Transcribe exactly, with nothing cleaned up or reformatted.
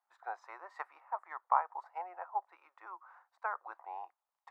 just going to say this. If you have your Bibles handy, and I hope that you do, start with me